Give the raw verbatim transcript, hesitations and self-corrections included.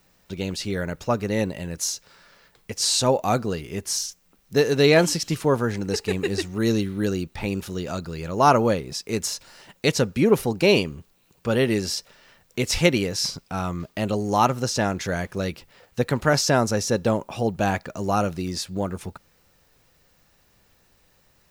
the games here, and I plug it in, and it's it's so ugly. It's the the N sixty-four version of this game is really, really painfully ugly in a lot of ways. It's it's a beautiful game, but it is it's hideous, um, and a lot of the soundtrack, like the compressed sounds, I said, don't hold back a lot of these wonderful